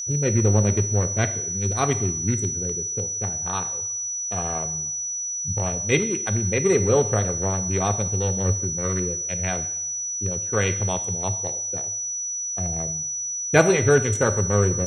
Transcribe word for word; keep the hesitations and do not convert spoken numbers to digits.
he may be the one that gets more affected. I mean, obviously, usage rate is still sky high. Um, but maybe, I mean, maybe they will try to run the offense a little more through Murray and, and have, you know, Trey come off some off-ball stuff. Um, definitely encouraging start for Murray, but